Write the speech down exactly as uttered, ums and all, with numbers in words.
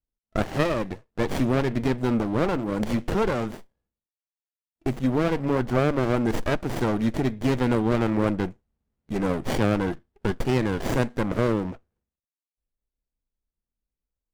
ahead that she wanted to give them the one-on-ones. You could have, if you wanted more drama on this episode, you could have given a one-on-one to, you know, Sean or, or Tanner, sent them home.